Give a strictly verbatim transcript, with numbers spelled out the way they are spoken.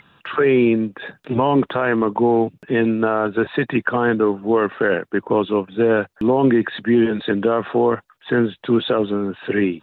trained long time ago in uh, the city kind of warfare because of their long experience in Darfur since two thousand three.